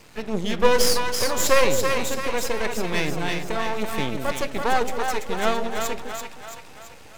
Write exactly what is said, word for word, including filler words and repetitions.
do Ribas, eu não sei, não sei se vai sair daqui um mês, né? Então, enfim, pode ser que volte, pode ser que não, não sei que...